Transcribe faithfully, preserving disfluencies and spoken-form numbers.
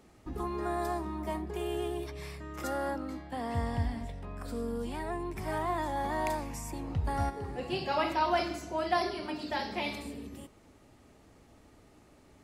Mengganti tempatku yang kau simpan. Okey, kawan-kawan sekolah ni memang kita akan